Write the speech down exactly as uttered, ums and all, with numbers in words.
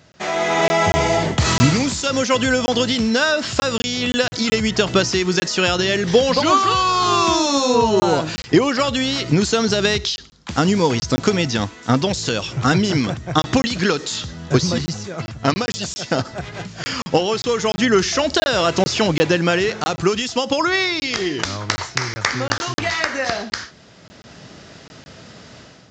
Nous sommes aujourd'hui le vendredi neuf avril, il est huit heures passées, vous êtes sur R D L, bonjour, bonjour. Et aujourd'hui, nous sommes avec un humoriste, un comédien, un danseur, un mime, un polyglotte aussi, un magicien. un magicien. On reçoit aujourd'hui le chanteur, attention Gad Elmaleh, applaudissements pour lui. Oh, merci, merci. Bonjour Gad.